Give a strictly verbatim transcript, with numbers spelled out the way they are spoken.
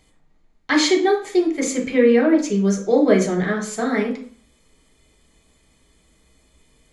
I should not think the superiority was always on our side.